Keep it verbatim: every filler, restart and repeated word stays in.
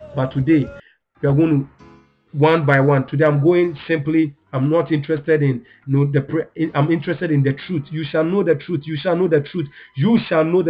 But today we are going to one by one. Today I'm going simply. I'm not interested in you know the. I'm interested in the truth. You shall know the truth. You shall know the truth. You shall know the